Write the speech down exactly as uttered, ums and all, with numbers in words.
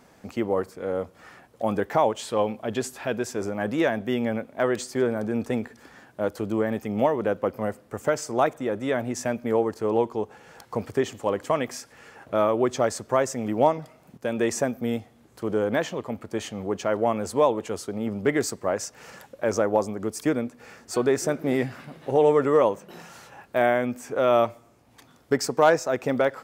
keyboard uh, on their couch. So I just had this as an idea, and being an average student, I didn't think uh, to do anything more with that, but my professor liked the idea, and he sent me over to a local competition for electronics, uh, which I surprisingly won. Then they sent me to the national competition, which I won as well, which was an even bigger surprise, as I wasn't a good student. So they sent me all over the world. And uh, big surprise, I came back